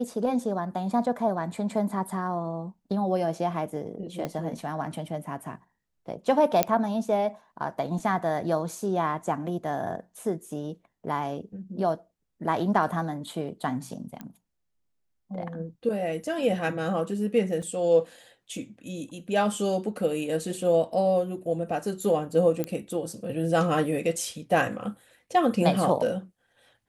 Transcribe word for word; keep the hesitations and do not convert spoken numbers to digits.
一起练习完，等一下就可以玩圈圈叉叉哦。因为我有一些孩子学生很喜欢玩圈圈叉叉，对，就会给他们一些呃等一下的游戏啊、奖励的刺激，来有、嗯、来引导他们去专心这样子。对啊、嗯，对，这样也还蛮好，就是变成说去以以不要说不可以，而是说哦，如果我们把这做完之后就可以做什么，就是让他有一个期待嘛，这样挺好的。